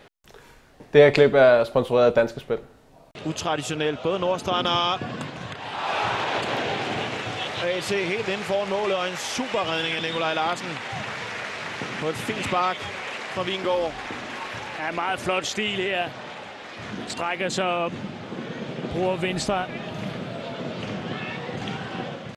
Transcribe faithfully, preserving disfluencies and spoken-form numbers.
Det her klip er sponsoreret af Danske Spil. Utraditionelt, både Nordstrand og A T helt inden foran målet, og en super redning af Nikolaj Larsen på et fint spark fra Vingård. Ja, meget flot stil her. Strækker sig op, bruger venstre